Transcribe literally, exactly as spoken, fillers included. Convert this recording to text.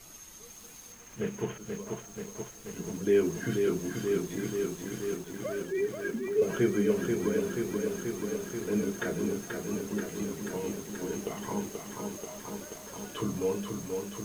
Mais pour mais pour mais pour vous voulez ou vous voulez ou vous voulez ou vous voulez ou vous voulez ou vous voulez en réveillant réveillant réveillant réveillant le cadeau le cadeau le cadeau les parents parents parents tout le monde tout le monde tout